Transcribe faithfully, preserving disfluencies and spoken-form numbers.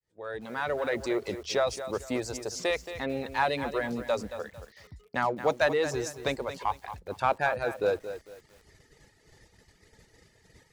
where no matter what I do, it just refuses to stick, and adding a brim doesn't hurt. Now, what that is, is think of a top hat. The top hat has the